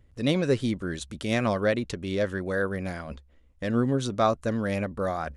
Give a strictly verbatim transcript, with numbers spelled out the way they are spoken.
The name of the Hebrews began already to be everywhere renowned, and rumors about them ran abroad.